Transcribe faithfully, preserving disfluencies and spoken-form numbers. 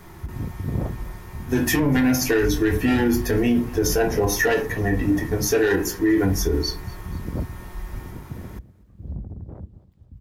The two ministers refused to meet the Central Strike Committee to consider its grievances.